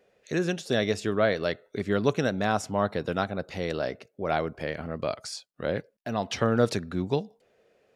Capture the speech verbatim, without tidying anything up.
It is interesting. I guess you're right. Like if you're looking at mass market, they're not going to pay like what I would pay a hundred bucks, right? An alternative to Google